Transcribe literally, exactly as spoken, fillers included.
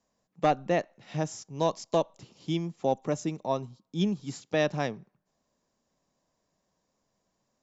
but that has not stopped him for pressing on in his spare time